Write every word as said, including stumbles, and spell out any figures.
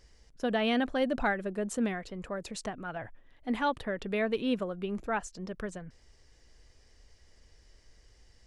So Diana played the part of a good Samaritan towards her stepmother, and helped her to bear the evil of being thrust into prison.